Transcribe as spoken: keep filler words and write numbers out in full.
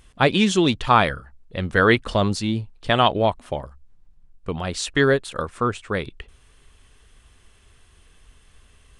I easily tire, am very clumsy, cannot walk far, but my spirits are first-rate.